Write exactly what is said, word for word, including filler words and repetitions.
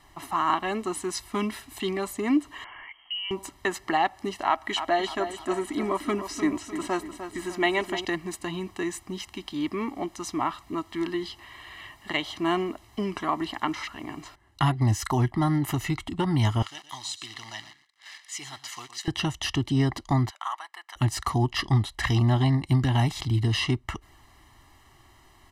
erfahren, dass es fünf Finger sind. Und es bleibt nicht abgespeichert, dass es immer fünf sind. Das heißt, dieses Mengenverständnis dahinter ist nicht gegeben und das macht natürlich Rechnen unglaublich anstrengend. Agnes Goldmann verfügt über mehrere Ausbildungen. Sie hat Volkswirtschaft studiert und arbeitet als Coach und Trainerin im Bereich Leadership